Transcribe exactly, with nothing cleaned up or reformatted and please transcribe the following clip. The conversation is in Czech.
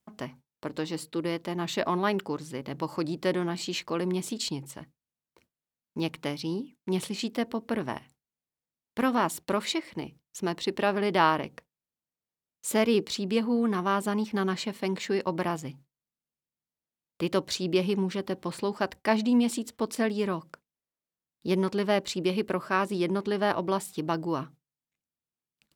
protože studujete naše online kurzy nebo chodíte do naší školy Měsíčnice. Někteří mě slyšíte poprvé. Pro vás, pro všechny, jsme připravili dárek. Sérii příběhů navázaných na naše feng shui obrazy. Tyto příběhy můžete poslouchat každý měsíc po celý rok. Jednotlivé příběhy prochází jednotlivé oblasti bagua.